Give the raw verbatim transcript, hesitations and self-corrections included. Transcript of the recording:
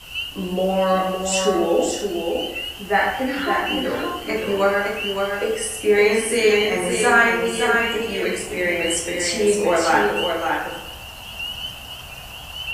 more tool, tool that can help you if you are if you are experiencing anxiety, if you experience fatigue or lack or lack of